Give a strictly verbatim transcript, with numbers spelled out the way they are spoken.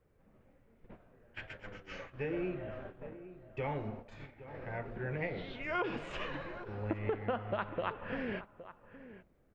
They don't have grenades. Yes! Lame.